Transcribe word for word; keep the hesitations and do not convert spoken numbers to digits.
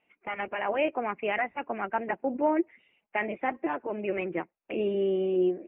tant al Palauet com a Figuerola com al camp de futbol, tant dissabte com diumenge. I